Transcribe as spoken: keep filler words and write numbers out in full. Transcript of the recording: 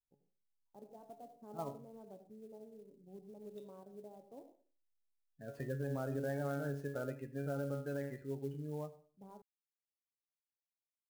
और क्या पता खाना हाँ। पीने में बची नहीं, भूत ने मुझे मार गिराया तो। ऐसे कैसे मार गिराएगा मैंने, इससे पहले कितने सारे बंदे रहे, किसी को कुछ नहीं हुआ। भाग